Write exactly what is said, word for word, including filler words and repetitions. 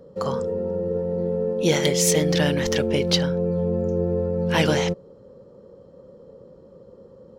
y desde el centro de nuestro pecho algo despierta.